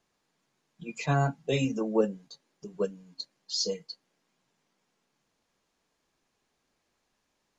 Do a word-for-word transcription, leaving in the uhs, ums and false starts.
"You can't be the wind," the wind said.